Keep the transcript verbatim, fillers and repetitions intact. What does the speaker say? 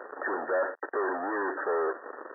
to invest thirty years for